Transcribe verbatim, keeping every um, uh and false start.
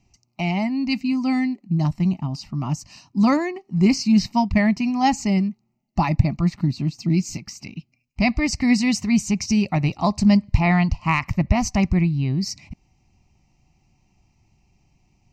And if you learn nothing else from us, learn this useful parenting lesson by Pampers Cruisers three sixty. Pampers Cruisers three sixty are the ultimate parent hack, the best diaper to use.